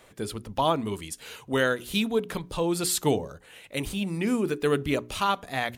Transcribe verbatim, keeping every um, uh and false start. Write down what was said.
This with the Bond movies, where he would compose a score and he knew that there would be a pop act